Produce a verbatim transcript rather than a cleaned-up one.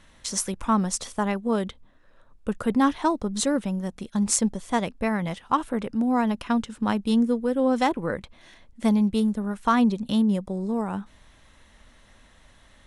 graciously promised that I would, but could not help observing that the unsympathetic baronet offered it more on account of my being the widow of Edward than in being the refined and amiable Laura.